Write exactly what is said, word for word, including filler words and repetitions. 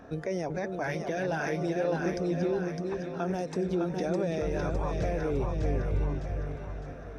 Cả nhà các bạn trở lại video của Thu Dương. Hôm nay Thu Dương trở về uh, Port Cary.